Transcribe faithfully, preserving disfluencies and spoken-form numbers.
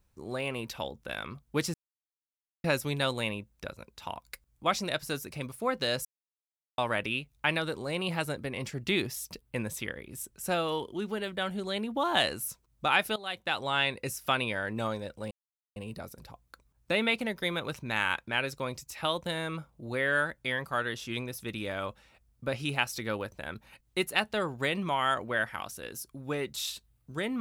Lanny told them, which is because we know Lanny doesn't talk. Watching the episodes that came before this already, I know that Lanny hasn't been introduced in the series, so we wouldn't have known who Lanny was. But I feel like that line is funnier knowing that Lanny doesn't talk. They make an agreement with Matt. Matt is going to tell them where Aaron Carter is shooting this video, but he has to go with them. It's at the Renmar warehouses, which Renmar